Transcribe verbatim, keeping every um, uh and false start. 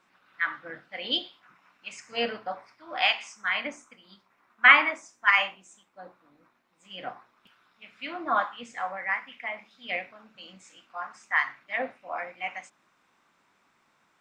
Number three, square root of two x minus three minus five is equal to zero. If you notice, our radical here contains a constant. Therefore, let us